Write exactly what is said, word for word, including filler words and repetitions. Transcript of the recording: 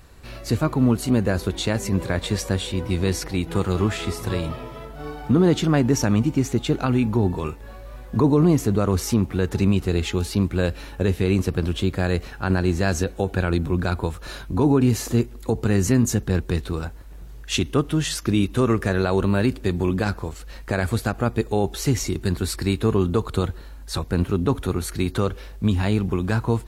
Se fac o mulțime de asociații între acesta și diversi scriitori ruși și străini. Numele cel mai des amintit este cel al lui Gogol. Gogol nu este doar o simplă trimitere și o simplă referință pentru cei care analizează opera lui Bulgakov. Gogol este o prezență perpetuă. Și totuși, scriitorul care l-a urmărit pe Bulgakov, care a fost aproape o obsesie pentru scriitorul doctor sau pentru doctorul scriitor Mihail Bulgakov,